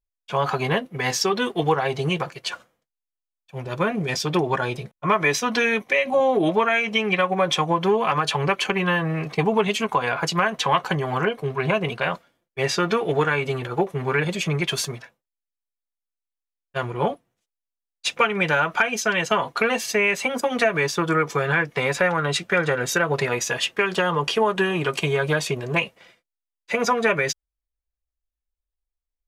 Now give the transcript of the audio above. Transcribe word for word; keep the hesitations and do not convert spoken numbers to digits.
정확하게는 메소드 오버라이딩이 맞겠죠. 정답은 메소드 오버라이딩. 아마 메소드 빼고 오버라이딩이라고만 적어도 아마 정답 처리는 대부분 해줄 거예요. 하지만 정확한 용어를 공부를 해야 되니까요. 메소드 오버라이딩이라고 공부를 해주시는 게 좋습니다. 다음으로 십 번입니다. 파이썬에서 클래스의 생성자 메소드를 구현할 때 사용하는 식별자를 쓰라고 되어 있어요. 식별자, 뭐 키워드 이렇게 이야기할 수 있는데 생성자 메소드